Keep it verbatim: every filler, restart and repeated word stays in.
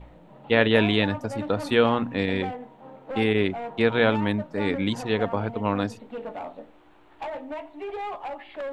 ¿Qué haría Lee en esta situación? Eh, ¿qué, qué realmente Lee sería capaz de tomar una decisión?